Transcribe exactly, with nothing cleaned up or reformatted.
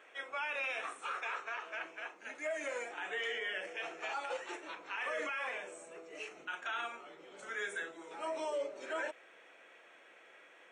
Ibanes! You there yet? I there yet. I Ibanes. I come two days ago. You don't go. You don't go.